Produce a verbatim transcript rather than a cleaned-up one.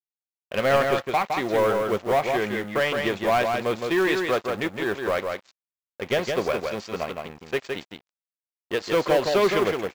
And America's proxy war with Russia and Ukraine gives rise to the most serious threats of nuclear strikes against the West since the nineteen sixties. Yet so-called socialists